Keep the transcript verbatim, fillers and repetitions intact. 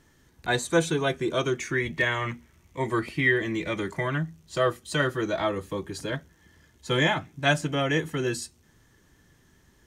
I especially like the other tree down over here in the other corner. Sorry, sorry for the out of focus there. So yeah, that's about it for this